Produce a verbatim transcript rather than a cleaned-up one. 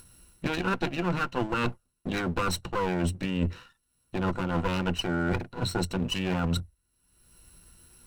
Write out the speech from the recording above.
You know, you don't have to, you don't have to let your best players be, you know, kind of amateur assistant G Ms